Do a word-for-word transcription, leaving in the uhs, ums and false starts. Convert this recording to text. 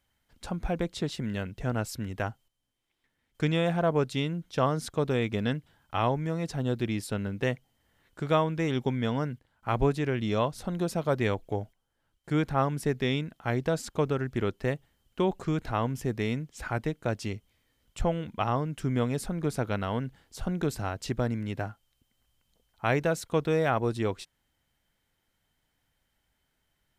천팔백칠십 년 태어났습니다. 그녀의 할아버지인 존 스커더에게는 아홉 명의 자녀들이 있었는데 그 가운데 일곱 명은 아버지를 이어 선교사가 되었고 그 다음 세대인 아이다 스커더를 비롯해 또 그 다음 세대인 사 대까지 총 사십이 명의 선교사가 나온 선교사 집안입니다. 아이다 스커더의 아버지 역시